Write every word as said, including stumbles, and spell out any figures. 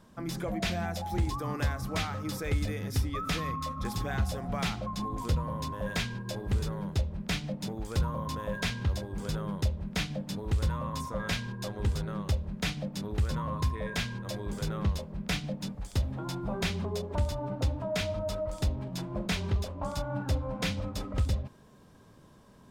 He scurry past, please don't ask why. He say he didn't see a thing, just passing by. Move it on, man, move it on. Moving on, man, I'm moving on. Moving on, son, I'm moving on. Moving on, kid, I'm moving on.